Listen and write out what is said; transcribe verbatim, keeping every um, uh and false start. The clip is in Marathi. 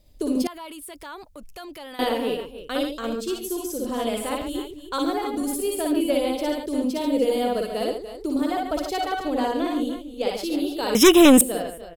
तुमच्या गाडीचं काम उत्तम करणार आहे आणि आमची चूक सुधारण्यासाठी आम्हाला दुसरी संधी देण्याच्या तुमच्या निर्णयाबद्दल तुम्हाला पश्चाताप होणार नाही याची मी काळजी घेईन, सर.